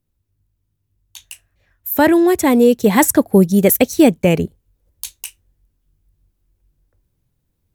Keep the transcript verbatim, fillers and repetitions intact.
Farin wata ne ke haska kogi da tsakiyar dare.